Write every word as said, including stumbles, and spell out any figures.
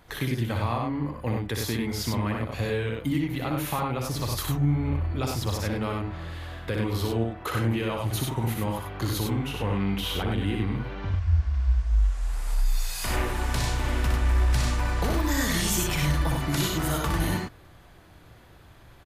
Krise, die wir haben. Und deswegen ist mal mein Appell, irgendwie anfangen, lass uns was tun, lass uns was ändern. Denn nur so können wir auch in Zukunft noch gesund und lange leben. Ohne Risiken und Nebenwirkungen.